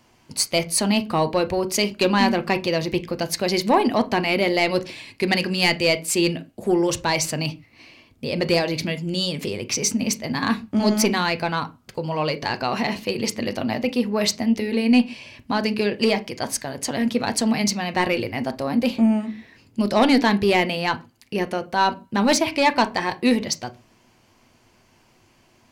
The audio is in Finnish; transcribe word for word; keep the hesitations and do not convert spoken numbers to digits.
Stetsoni, cowboypuutsi. Kyllä mä oon ajatellut kaikki tosi pikkutatskoja. Siis voin ottaa ne edelleen, mutta kyllä mä niinku mietin, että siinä hulluuspäissäni, niin en mä tiedä, olisiko mä nyt niin fiiliksissä niistä enää. Mm-hmm. Mutta siinä aikana, kun mulla oli tää kauhea fiilistely tonne jotenkin western tyyliin, niin mä otin kyllä liekkitatskan, että se oli ihan kiva, että se on mun ensimmäinen värillinen tatuointi. Mm-hmm. Mutta on jotain pieniä ja, ja tota, mä voisin ehkä jakaa tähän yhdestä